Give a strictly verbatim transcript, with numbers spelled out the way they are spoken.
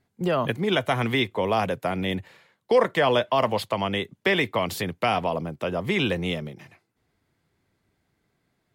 Joo. Että millä tähän viikkoon lähdetään, niin korkealle arvostamani Pelicansin päävalmentaja Ville Nieminen.